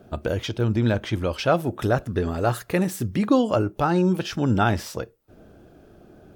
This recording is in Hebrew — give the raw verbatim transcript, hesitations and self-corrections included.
הפרק שאתם יודעים להקשיב לו עכשיו הוקלט במהלך כנס ביגור אלפיים שמונה עשרה.